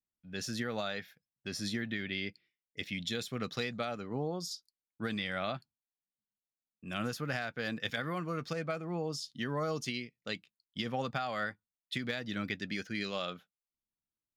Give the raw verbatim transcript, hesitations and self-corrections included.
this is your life. This is your duty. If you just would have played by the rules, Rhaenyra, none of this would have happened. If everyone would have played by the rules, you're royalty. Like, you have all the power. Too bad you don't get to be with who you love.